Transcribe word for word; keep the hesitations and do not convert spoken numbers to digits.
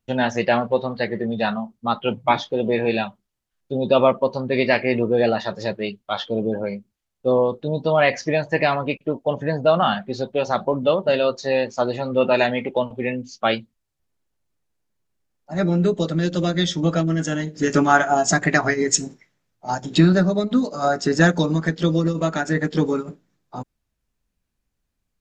শুনে আছে, এটা আমার প্রথম চাকরি, তুমি জানো, মাত্র পাশ করে বের হইলাম। তুমি তো আবার প্রথম থেকে চাকরি ঢুকে গেলা সাথে সাথেই পাশ করে বের হই। তো তুমি তোমার এক্সপিরিয়েন্স থেকে আমাকে একটু কনফিডেন্স দাও না, কিছু একটু সাপোর্ট দাও, তাহলে হচ্ছে সাজেশন দাও, তাহলে আমি একটু কনফিডেন্স পাই। আরে বন্ধু, প্রথমে তো তোমাকে শুভকামনা জানাই যে তোমার আহ, চাকরিটা হয়ে গেছে। আর দ্বিতীয়ত দেখো বন্ধু, আহ, যে যার কর্মক্ষেত্র বলো বা কাজের ক্ষেত্র বলো,